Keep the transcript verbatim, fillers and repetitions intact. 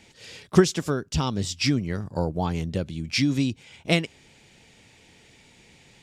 Christopher Thomas Junior, or Y N W Juvie, and